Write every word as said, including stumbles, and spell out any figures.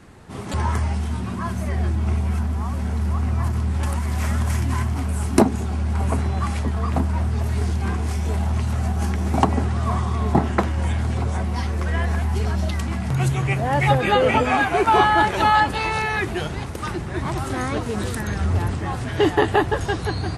That's nice and